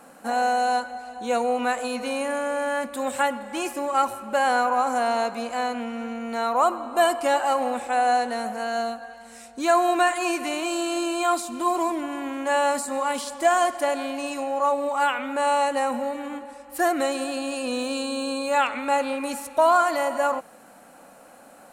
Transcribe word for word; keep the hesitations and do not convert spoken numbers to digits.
يومئذ تحدث أخبارها بأن ربك أوحى لها يومئذ يصدر الناس أشتاتا ليروا أعمالهم فمن يعمل مثقال ذرة